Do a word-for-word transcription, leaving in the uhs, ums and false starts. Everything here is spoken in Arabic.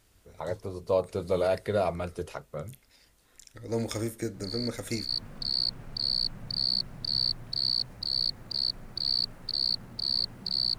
الحاجات تفضل تقعد تفضل قاعد كده عمال تضحك، فاهم. دمه خفيف جدا، فيلم خفيف.